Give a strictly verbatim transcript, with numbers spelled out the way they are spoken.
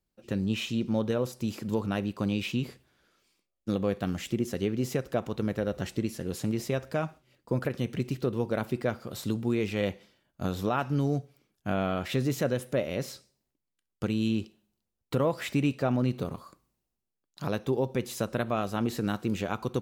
ten nižší model z tých dvoch najvýkonnejších, lebo je tam štyridsať deväťdesiat a potom je teda tá štyridsať osemdesiat. Konkrétne pri týchto dvoch grafikách sľubuje, že zvládnu šesťdesiat ef pé es pri troch štyri ká monitoroch. Ale tu opäť sa treba zamyslieť nad tým, že ako to